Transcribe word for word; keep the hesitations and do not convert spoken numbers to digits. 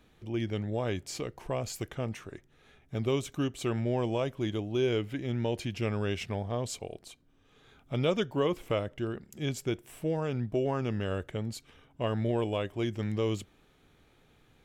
than whites across the country, and those groups are more likely to live in multi-generational households. Another growth factor is that foreign-born Americans are more likely than those